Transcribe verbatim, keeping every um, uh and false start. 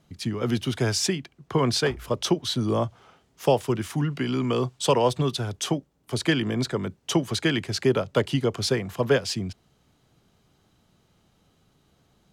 At hvis du skal have set på en sag fra to sider, for at få det fulde billede med, så er du også nødt til at have to forskellige mennesker med to forskellige kasketter, der kigger på sagen fra hver sin.